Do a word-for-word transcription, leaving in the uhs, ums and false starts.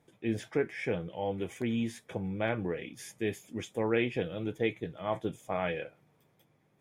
inscription on the frieze commemorates this restoration undertaken after the fire.